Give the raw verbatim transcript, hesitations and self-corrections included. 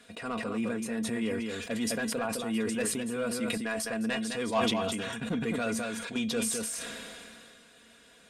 I cannot, I cannot believe I'm saying two years. years. If you spent if you the last two years listening to us, you can now spend the next two watching us, because we just